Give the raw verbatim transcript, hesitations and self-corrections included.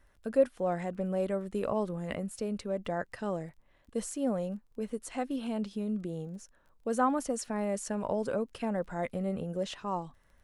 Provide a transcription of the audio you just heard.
A good floor had been laid over the old one and stained to a dark color. The ceiling, with its heavy hand-hewn beams, was almost as fine as some old oak counterpart in an English hall.